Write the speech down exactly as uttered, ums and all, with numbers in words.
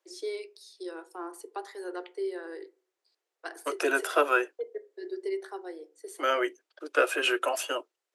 métier qui, euh, enfin, c'est pas très adapté. euh, bah, Au c'est pas, c'est pas télétravail. adapté de, de télétravailler, c'est ça. Ben oui, tout à fait, je confirme.